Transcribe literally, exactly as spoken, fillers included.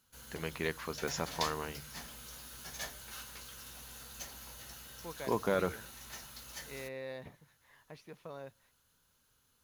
Também queria que fosse dessa forma aí. Pô, cara. Pô, cara. É... Acho que eu ia falar...